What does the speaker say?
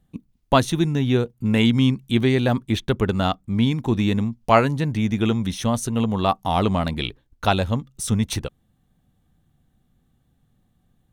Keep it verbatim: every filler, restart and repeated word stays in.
പശുവിൻ നെയ്യ് നെയ്മീൻ ഇവയെല്ലാം ഇഷ്ടപ്പെടുന്ന മീൻ കൊതിയനും പഴഞ്ചൻ രീതികളും വിശ്വാസങ്ങളും ഉള്ള ആളുമാണെങ്കിൽ കലഹം സുനിശ്ചിതം